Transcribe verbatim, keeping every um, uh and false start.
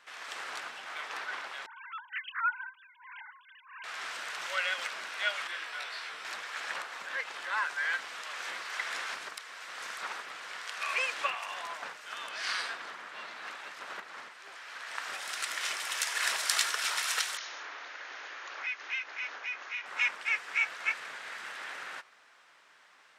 that one, that one did it nice. Great shot, man. Meatball! No,